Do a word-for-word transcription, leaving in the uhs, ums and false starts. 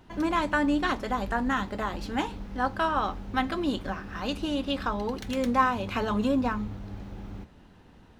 ไม่ได้ตอนนี้ก็อาจจะได้ตอนหน้าก็ได้ใช่ไหมแล้วก็มันก็มีอีกหลายที่ที่เขายื่นได้ทันลองยื่นยัง